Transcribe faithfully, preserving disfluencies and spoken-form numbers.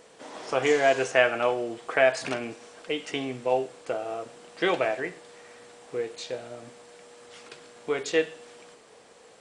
So here I just have an old Craftsman eighteen volt uh, drill battery, which um, which it